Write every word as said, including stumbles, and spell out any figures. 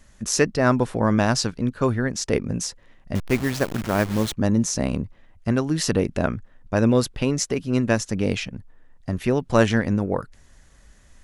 He'd sit down before a mass of incoherent statements and figures that would drive most men insane and elucidate them by the most painstaking investigation, and feel a pleasure in the work.